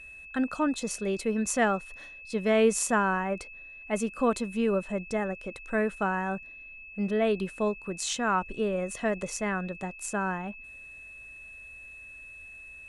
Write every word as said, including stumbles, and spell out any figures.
Unconsciously to himself, Gervase sighed as he caught a view of her delicate profile, and Lady Fulkwood's sharp ears heard the sound of that sigh.